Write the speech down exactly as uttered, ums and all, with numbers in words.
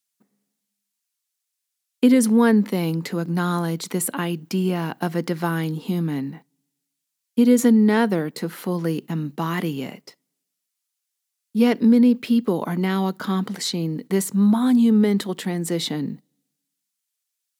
It is one thing to acknowledge this idea of a divine human. It is another to fully embody it. Yet many people are now accomplishing this monumental transition.